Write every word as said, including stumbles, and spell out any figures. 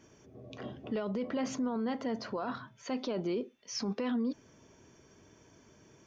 Leurs déplacements natatoires, saccadés, sont permis par la nature.